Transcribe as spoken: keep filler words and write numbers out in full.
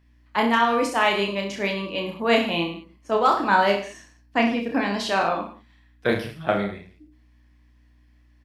and now residing and training in Hue Hin. So welcome, Alex. Thank you for coming on the show. Thank you for having me.